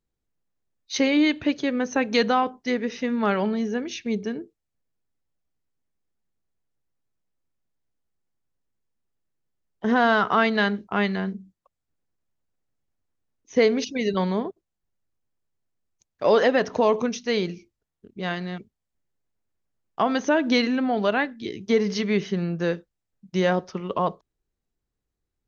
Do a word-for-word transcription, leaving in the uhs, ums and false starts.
Şeyi peki mesela Get Out diye bir film var. Onu izlemiş miydin? Ha, aynen, aynen. Sevmiş miydin onu? O evet, korkunç değil. Yani ama mesela gerilim olarak ge- gerici bir filmdi diye hatırlıyorum.